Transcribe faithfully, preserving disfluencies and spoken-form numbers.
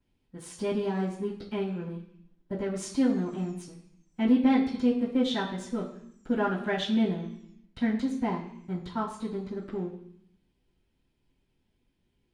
The steady eyes leaped angrily, but there was still no answer, and he bent to take the fish off his hook, put on a fresh minnow, turned his back, and tossed it into the pool.